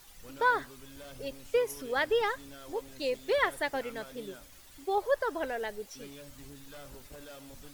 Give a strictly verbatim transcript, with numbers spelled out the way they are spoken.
ବାଃ! ଏତେ ସୁଆଦିଆ ମୁଁ କେବେ ଆଶା କରିନଥିଲି। ବହୁତ ଭଲ ଲାଗୁଛି।